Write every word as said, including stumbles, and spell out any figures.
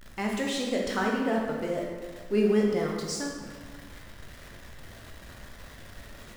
After she had tidied up a bit, we went down to supper.